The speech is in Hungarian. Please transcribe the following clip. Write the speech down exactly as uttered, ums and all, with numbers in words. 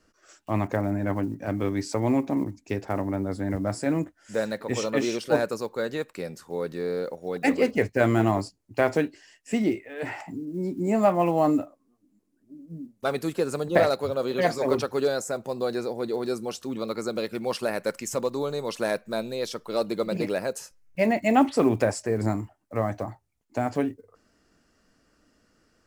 annak ellenére, hogy ebből visszavonultam, két-három rendezvényről beszélünk. De ennek a koronavírus és, lehet az oka egyébként? Hogy, hogy egy, egyértelműen az. Tehát, hogy figyelj, nyilvánvalóan... Mármint úgy kérdezem, hogy nyilván a koronavírus az oka, csak hogy olyan szempontból, hogy ez, hogy, hogy ez most úgy vannak az emberek, hogy most lehetett kiszabadulni, most lehet menni, és akkor addig, ameddig én, lehet? Én, én abszolút ezt érzem rajta. Tehát, hogy